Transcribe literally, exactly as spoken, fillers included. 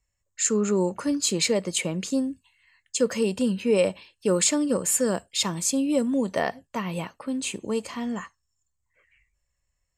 输入昆曲社的全拼，就可以订阅有声有色、赏心悦目的大雅昆曲微刊啦。